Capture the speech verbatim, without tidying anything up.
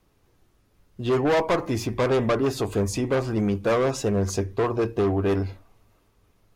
Llegó a participar en varias ofensivas limitadas en el sector de Teruel.